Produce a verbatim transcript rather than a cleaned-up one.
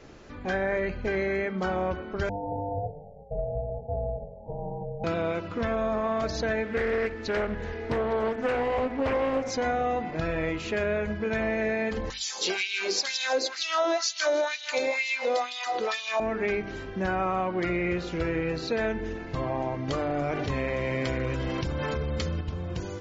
I him of the cross, a victim for the world's salvation bled. Jesus Christ, the King of glory, now is risen from the dead.